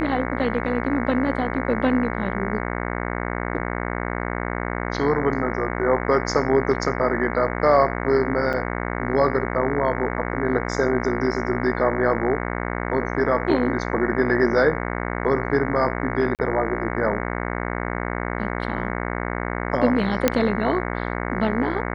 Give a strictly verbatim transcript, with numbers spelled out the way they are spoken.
कि हाइपोथेटिकल है कि मैं बनना चाहती हूँ पर बन नहीं पा रही हूँ। चोर बनना चाहते हो आपका? अच्छा, बहुत अच्छा टारगेट है आपका। आप मैं दुआ करता हूँ आप अपने लक्ष्य में जल्दी से जल्दी कामयाब हो और फिर आपको हम्म, पुलिस पकड़ के लेके जाए और फिर मैं आपकी बेल करवा के लेके आऊँ। अच्छा तुम हाँ यहाँ से चले जाओ, वरना